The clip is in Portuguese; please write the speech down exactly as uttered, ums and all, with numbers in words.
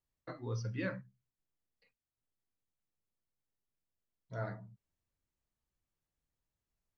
Lagoa, sabia? Ah,